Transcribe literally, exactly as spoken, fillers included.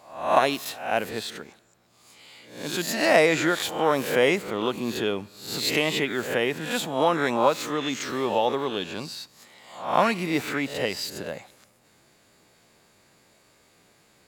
light out of history. And so today, as you're exploring faith or looking to substantiate your faith or just wondering what's really true of all the religions, I want to give you three tastes today.